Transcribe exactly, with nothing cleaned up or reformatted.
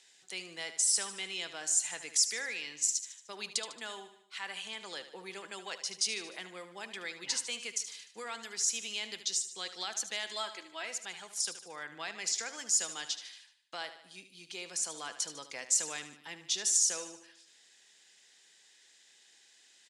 thing that so many of us have experienced, but we don't know how to handle it, or we don't know what to do, and we're wondering, we yeah. just think it's, we're on the receiving end of just like lots of bad luck, and why is my health so poor, and why am I struggling so much? But you, you gave us a lot to look at, so I'm I'm just so